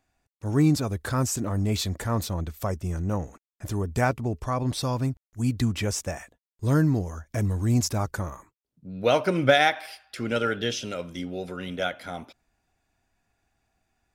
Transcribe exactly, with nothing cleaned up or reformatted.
Marines are the constant our nation counts on to fight the unknown. And through adaptable problem solving, we do just that. Learn more at marines dot com. Welcome back to another edition of the Wolverine dot com.